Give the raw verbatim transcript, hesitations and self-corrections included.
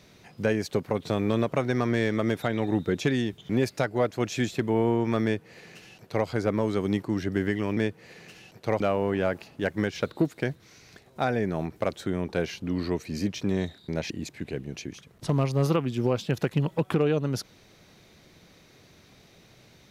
Daje sto procent. No naprawdę mamy, mamy fajną grupę, czyli nie jest tak łatwo oczywiście, bo mamy trochę za mało zawodników, żeby wyglądać trochę dało jak, jak mecz siatkówkę, ale no, pracują też dużo fizycznie nasi i z piłkami oczywiście. Co można zrobić właśnie w takim okrojonym